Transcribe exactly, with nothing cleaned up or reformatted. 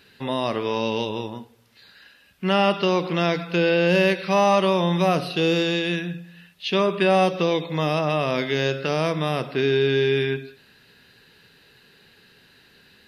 marva. Nátoknak tek három vesző, csapjátok meg temetőt.